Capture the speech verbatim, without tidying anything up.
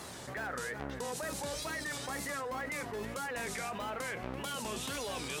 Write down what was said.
горы. Попы по пальням по телу они кусали комары. Мама шила мне